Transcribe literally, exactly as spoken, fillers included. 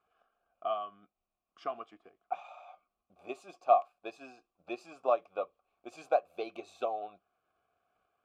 Um, Sean, what's your take? This is tough. This is this is like the this is that Vegas zone